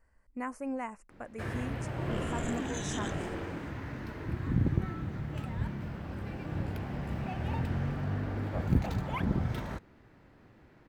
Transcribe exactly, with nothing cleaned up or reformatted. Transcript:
Nothing left but the huge, unfathomable shelf.